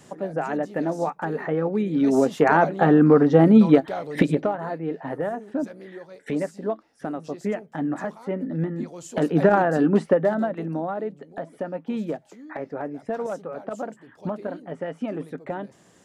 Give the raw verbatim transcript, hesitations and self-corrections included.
نحافظ على التنوع الحيوي والشعاب المرجانية في إطار هذه الأهداف. في نفس الوقت سنستطيع أن نحسن من الإدارة المستدامة للموارد السمكية، حيث هذه الثروة تعتبر مصدرا أساسيا للسكان